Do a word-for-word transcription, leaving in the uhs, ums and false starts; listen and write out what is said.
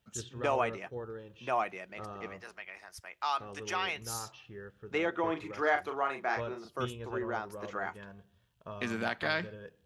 Just no idea. Quarter inch. No idea. It makes uh, it doesn't make any sense to me. Um, the Giants. Notch here for the, they are going to draft a running back in the first three rounds of the draft. Again, um, is it that guy?